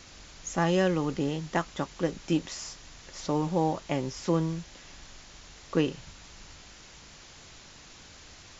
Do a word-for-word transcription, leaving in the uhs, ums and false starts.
Sayur Lodeh Dark Chocolate Dips and Soon Kuih